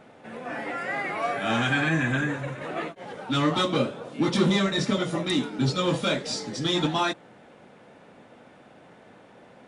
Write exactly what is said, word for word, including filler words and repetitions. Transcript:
Now remember, what you're hearing is coming from me. There's no effects. It's me and the mic.